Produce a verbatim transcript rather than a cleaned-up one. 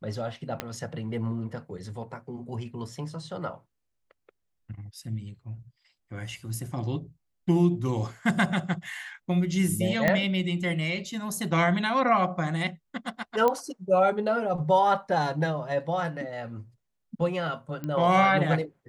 mas eu acho que dá para você aprender muita coisa, voltar com um currículo sensacional. Nossa, amigo, eu acho que você falou tudo. Como dizia o Né? meme da internet, não se dorme na Europa, né? Não se dorme na Europa. Bota, não, é bota, é, põe a, põe- não, ah, não vou Bora! lembrar.